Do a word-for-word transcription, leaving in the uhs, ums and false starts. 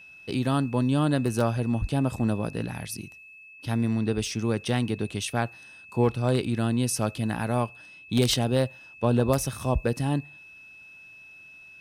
ایران بنیان به ظاهر محکم خانواده لرزید. کمی مونده به شروع جنگ دو کشور، کردهای ایرانی ساکن عراق یه شبه با لباس خواب به تن